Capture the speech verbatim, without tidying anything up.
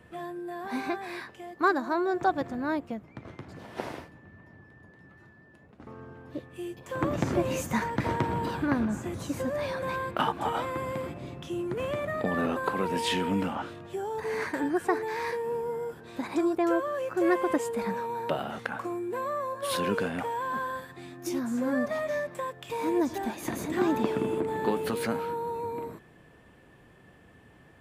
まだ半分食べてないけど。びっくりした。今のキスだよね。あ、まあ俺はこれで十分だわ。あのさ、誰にでもこんなことしてるの？バカ、するかよ。じゃあなんで変な期待させないでよ。ゴッドさん、